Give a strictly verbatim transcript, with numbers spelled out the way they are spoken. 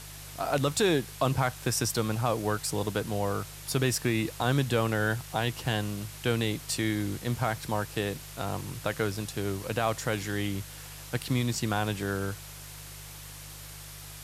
I'd love to unpack the system and how it works a little bit more. So basically, I'm a donor. I can donate to Impact Market. Um, that goes into a DAO treasury, a community manager,